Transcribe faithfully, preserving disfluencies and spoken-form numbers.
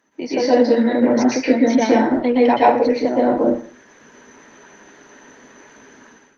Di solito il membro maschio più anziano è il capo del sistema